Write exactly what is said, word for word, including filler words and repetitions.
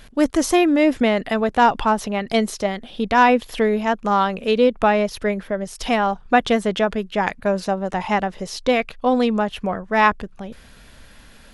With the same movement and without pausing an instant, he dived through headlong, aided by a spring from his tail, much as a jumping jack goes over the head of his stick, only much more rapidly.